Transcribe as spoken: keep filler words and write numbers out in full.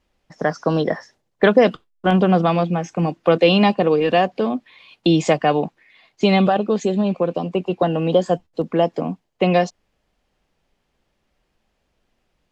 nuestras comidas. Creo que de pronto nos vamos más como proteína, carbohidrato y se acabó. Sin embargo, sí es muy importante que cuando miras a tu plato tengas